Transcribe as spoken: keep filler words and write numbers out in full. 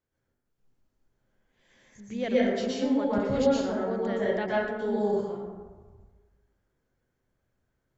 Сбер, почему морфежка работает так плохо?